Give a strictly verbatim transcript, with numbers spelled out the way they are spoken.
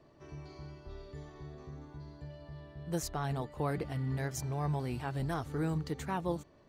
The spinal cord and nerves normally have enough room to travel